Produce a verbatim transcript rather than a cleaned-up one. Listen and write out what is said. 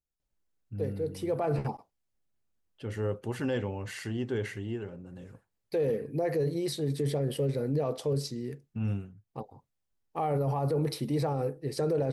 对，就踢个嗯，半场。就是不是那种十一对十一的人的那种。对，那个一是就像你说人要凑齐嗯啊，二的话，在我们体力上也相对来